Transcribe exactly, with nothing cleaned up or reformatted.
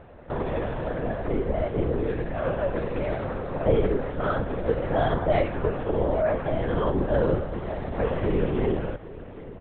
Contact with Laura and also